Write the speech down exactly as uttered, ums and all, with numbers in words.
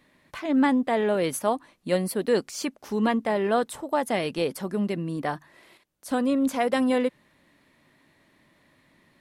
팔만 달러에서 연소득 십구만 달러 초과자에게 적용됩니다. 전임 자유당 연립